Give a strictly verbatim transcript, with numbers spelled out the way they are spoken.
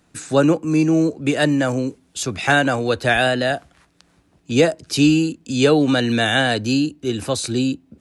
ونؤمن بأنه سبحانه وتعالى يأتي يوم المعاد للفصل